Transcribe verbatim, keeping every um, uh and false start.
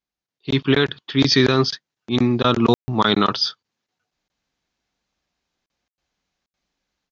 He played three seasons in the low minors.